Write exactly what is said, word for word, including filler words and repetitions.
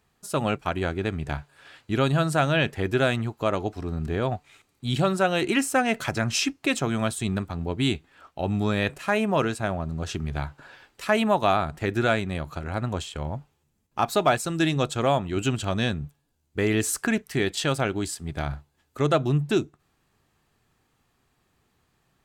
성을 발휘하게 됩니다. 이런 현상을 데드라인 효과라고 부르는데요. 이 현상을 일상에 가장 쉽게 적용할 수 있는 방법이 업무에 타이머를 사용하는 것입니다. 타이머가 데드라인의 역할을 하는 것이죠. 앞서 말씀드린 것처럼 요즘 저는 매일 스크립트에 치여 살고 있습니다. 그러다 문득